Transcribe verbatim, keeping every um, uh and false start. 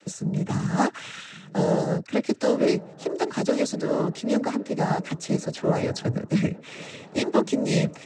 있습니다. 어, 그렇게 또 우리 힘든 가정에서도 김희영과 함께가 같이 해서 좋아요. 저는 네, 버킷님